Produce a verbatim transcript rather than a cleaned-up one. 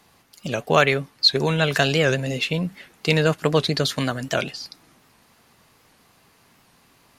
El acuario, según la Alcaldía de Medellín, tiene dos propósitos fundamentales.